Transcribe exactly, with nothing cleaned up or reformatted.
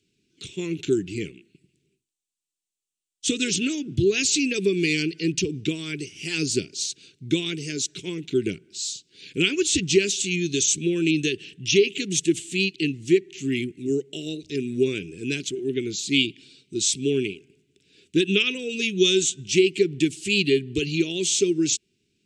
conquered him. So there's no blessing of a man until God has us. God has conquered us. And I would suggest to you this morning that Jacob's defeat and victory were all in one. And that's what we're going to see this morning. That not only was Jacob defeated, but he also received